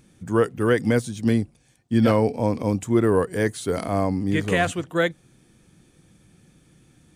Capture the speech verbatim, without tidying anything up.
direct, direct message me, you yep. know, on, on Twitter or X. Um, Get Cast with Greg.